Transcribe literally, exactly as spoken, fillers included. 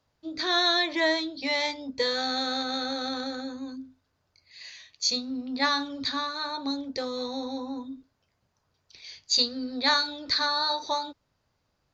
他人远的，请让他懵懂，请让他慌。